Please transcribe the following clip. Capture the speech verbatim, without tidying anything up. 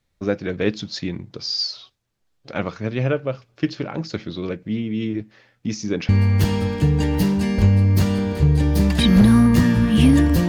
Seite der Welt zu ziehen. Das einfach, die hat einfach viel zu viel Angst dafür. So, like, wie, wie, wie ist diese Entscheidung?